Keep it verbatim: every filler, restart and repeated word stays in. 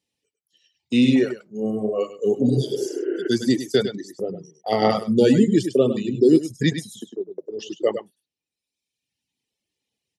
И э, это здесь, в центре страны. А на юге страны им дается тридцать секунд, потому что там